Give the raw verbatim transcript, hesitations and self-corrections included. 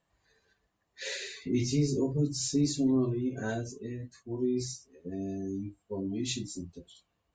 It is open seasonally as a tourist information center.